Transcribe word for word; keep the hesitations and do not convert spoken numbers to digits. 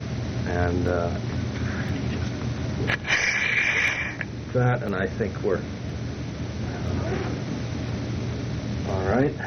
And uh, that, and I think we're all right.